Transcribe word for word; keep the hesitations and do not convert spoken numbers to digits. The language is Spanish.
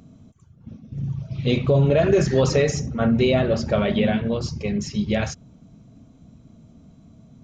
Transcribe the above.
Y con grandes voces mandé a los caballerangos que ensillasen